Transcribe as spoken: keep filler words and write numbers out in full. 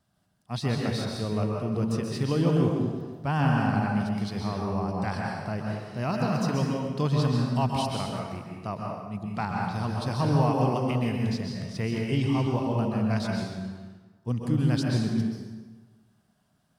asiakas, jolla tuntuu, että sillä on joku päämäärä, mihinkä se haluaa tähän. Tai, tai ajatellaan, että sillä on tosi semmoinen abstrakti niin päämäärä. Se haluaa, se haluaa olla energisempi. Se ei, ei halua olla näin väsynyt. On kyllästynyt